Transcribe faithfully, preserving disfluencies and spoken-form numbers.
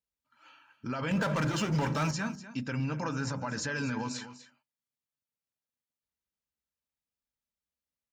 La venta perdió su importancia y terminó por desaparecer el negocio.